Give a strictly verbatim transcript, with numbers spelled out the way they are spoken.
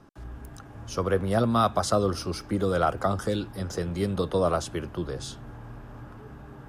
Sobre mi alma ha pasado el suspiro del arcángel encendiendo todas las virtudes.